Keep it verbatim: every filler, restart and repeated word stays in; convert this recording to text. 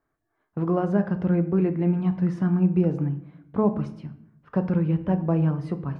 В глаза, которые были для меня той самой бездной, пропастью, в которую я так боялась упасть.